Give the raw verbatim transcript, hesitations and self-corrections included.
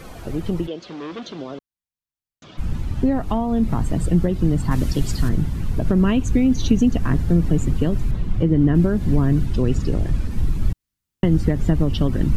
but we can begin to move into more. We are all in process, and breaking this habit takes time. But from my experience, choosing to act from a place of guilt is a number one joy stealer. Friends who have several children.